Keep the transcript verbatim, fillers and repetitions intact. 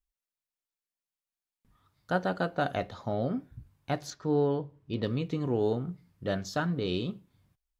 Kata-kata at home, at school, in the meeting room, dan Sunday